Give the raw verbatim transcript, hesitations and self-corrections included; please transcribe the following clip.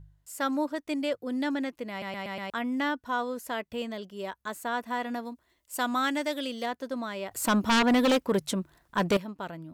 സമൂഹത്തിന്റെ ഉന്നമനത്തിനായി അണ്ണ ഭാവു സാഠെ നൽകിയ അസാധാരണവും സമാനതകളില്ലാത്തതുമായ സംഭാവനകളെക്കുറിച്ചും അദ്ദേഹം പറഞ്ഞു.